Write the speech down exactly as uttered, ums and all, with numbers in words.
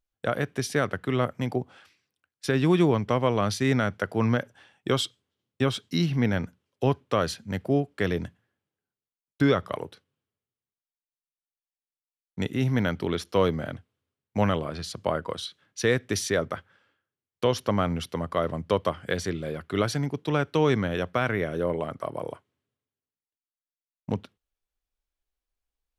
ja etsi sieltä. Kyllä niin kuin se juju on tavallaan siinä, että kun me, jos, jos ihminen ottaisi ne Googlen työkalut, niin ihminen tulisi toimeen monenlaisissa paikoissa. Se etsisi sieltä, tosta männystä mä kaivan tota esille ja kyllä se niin kuin tulee toimeen ja pärjää jollain tavalla. Mutta